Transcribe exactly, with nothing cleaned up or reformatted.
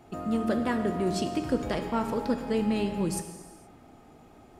nhưng vẫn đang được điều trị tích cực tại khoa phẫu thuật gây mê hồi sức.